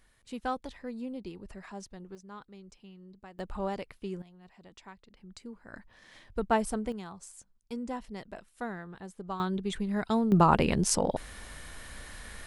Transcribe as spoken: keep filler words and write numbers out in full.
She felt that her unity with her husband was not maintained by the poetic feeling that had attracted him to her, but by something else, indefinite but firm as the bond between her own body and soul.